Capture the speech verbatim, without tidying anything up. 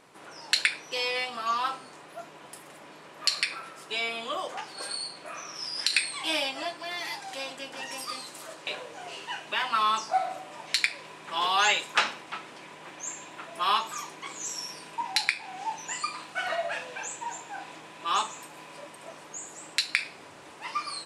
เก่งมอสเก่งลูกเก่งมากมากเก่งเก่งเก่งเก่งเก่งแบงค์มอสคอยมอสมอส